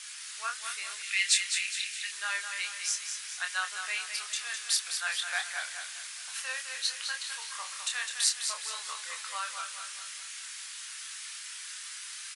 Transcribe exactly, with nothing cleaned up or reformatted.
One filled beans with wheat and no peas, another beans or turnips but no tobacco, a third gives a plentiful crop of turnips but will not get clover.